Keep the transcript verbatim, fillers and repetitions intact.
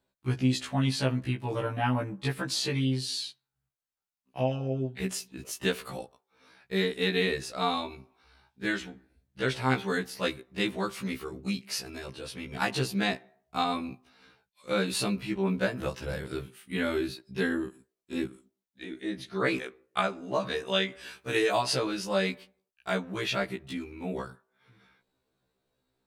with these twenty-seven people that are now in different cities, all it's it's difficult. It, it is. Um, there's there's times where it's like they've worked for me for weeks and they'll just meet me. I just met um uh, some people in Bentonville today. You know, is they're it, it, it's great. I love it. Like, but it also is like I wish I could do more.